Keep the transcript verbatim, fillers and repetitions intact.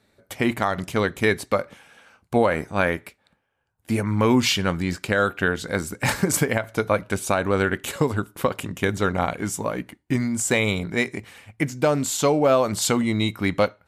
take on Killer Kids, but boy, like the emotion of these characters as as they have to like decide whether to kill their fucking kids or not is like insane. It, it's done so well and so uniquely, but